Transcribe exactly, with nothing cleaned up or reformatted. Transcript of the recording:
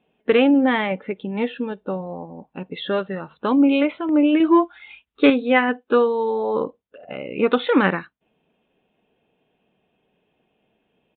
πριν ξεκινήσουμε το επεισόδιο αυτό, μιλήσαμε λίγο και για το, για το σήμερα.